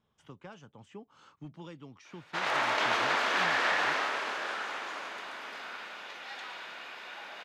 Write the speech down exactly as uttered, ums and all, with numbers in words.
stockage, attention, vous pourrez donc chauffer